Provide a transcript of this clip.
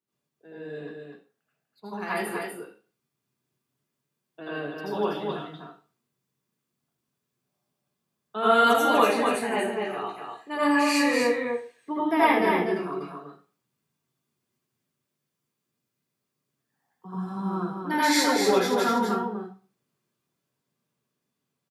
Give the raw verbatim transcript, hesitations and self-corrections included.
呃，从孩子，孩子呃，从我身上，呃，从我身上下来的那条，那它是绷带的那条吗？啊，那是我受伤吗？